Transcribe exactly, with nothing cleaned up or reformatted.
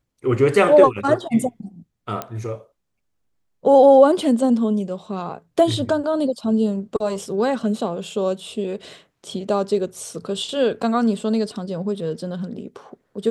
我觉得这样对我我来说，完全赞啊，你说，我我完全赞同你的话，但是嗯刚刚那个场景，不好意思，我也很少说去提到这个词。可是刚刚你说那个场景，我会觉得真的很离谱。